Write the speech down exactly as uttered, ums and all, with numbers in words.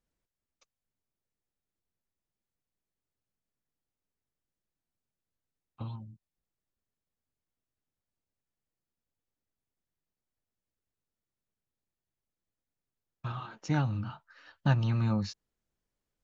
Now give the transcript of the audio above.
哦，啊，这样啊，那你有没有